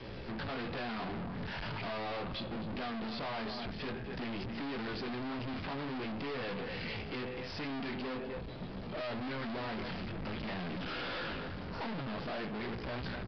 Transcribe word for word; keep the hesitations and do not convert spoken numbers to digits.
and cut it down, uh, to, down to size to fit the theaters. And then when he finally did, it seemed to get uh, new life again. I don't know if I agree with that.